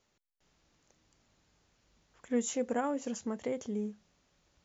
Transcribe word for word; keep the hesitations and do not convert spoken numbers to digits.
включи браузер смотреть ли